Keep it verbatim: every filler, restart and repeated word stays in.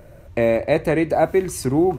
اتريد ابل through